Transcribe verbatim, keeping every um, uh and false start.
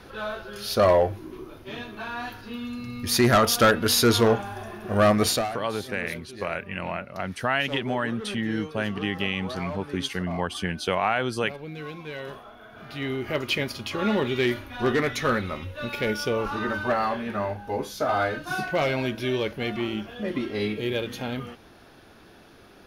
So you see how it's starting to sizzle around the side for other things, but you know what, I'm trying to get more into playing video games and hopefully streaming more soon. So I was like, now when they're in there, do you have a chance to turn them, or do they? We're gonna turn them. Okay, so we're gonna brown, you know, both sides. You could probably only do like maybe maybe eight eight at a time.